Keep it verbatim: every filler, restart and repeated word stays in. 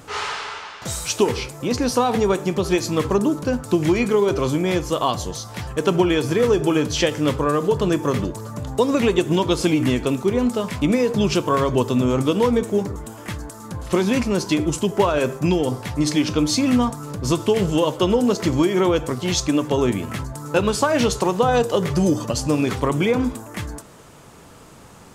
Что ж, если сравнивать непосредственно продукты, то выигрывает, разумеется, Asus. Это более зрелый, более тщательно проработанный продукт. Он выглядит много солиднее конкурента, имеет лучше проработанную эргономику, в производительности уступает, но не слишком сильно, зато в автономности выигрывает практически наполовину. эм эс ай же страдает от двух основных проблем.